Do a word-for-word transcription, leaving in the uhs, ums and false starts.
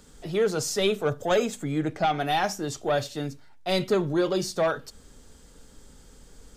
Here's a safer place for you to come and ask those questions and to really start